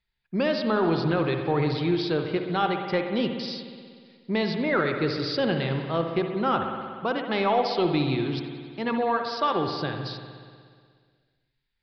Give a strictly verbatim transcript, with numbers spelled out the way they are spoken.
Mesmer was noted for his use of hypnotic techniques. Mesmeric is a synonym of hypnotic, but it may also be used in a more subtle sense